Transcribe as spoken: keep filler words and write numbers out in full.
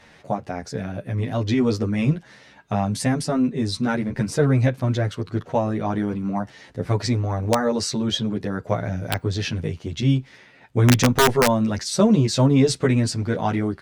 quad jacks. Uh, I mean, L G was the main. Um, Samsung is not even considering headphone jacks with good quality audio anymore. They're focusing more on wireless solution with their uh, acquisition of A K G. When we jump over on like Sony, Sony is putting in some good audio